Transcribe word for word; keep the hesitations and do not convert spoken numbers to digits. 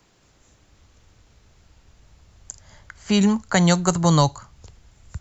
фильм конек горбунок